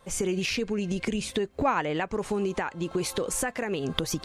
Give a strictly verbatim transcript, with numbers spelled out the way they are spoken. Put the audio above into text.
Essere discepoli di Cristo è quale? La profondità di questo sacramento si